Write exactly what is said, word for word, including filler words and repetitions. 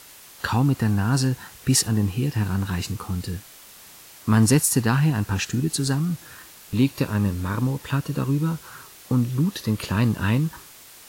kaum mit der Nase bis an den Herd heranreichen konnte. Man setzte daher ein paar Stühle zusammen, legte eine Marmorplatte darüber und lud den Kleinen ein,